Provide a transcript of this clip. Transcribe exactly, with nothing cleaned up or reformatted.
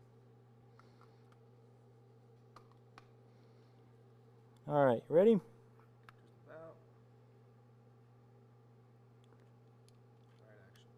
All right, ready? Just about. Right action.